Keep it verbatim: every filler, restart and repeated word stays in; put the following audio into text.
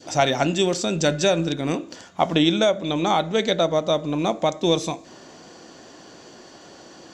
Sorry அஞ்சு வருஷம் ஜட்ஜாக இருந்திருக்கணும். அப்படி இல்லை அப்படின்னம்னா அட்வொகேட்டாக பார்த்தா அப்படின்னம்னா பத்து வருஷம்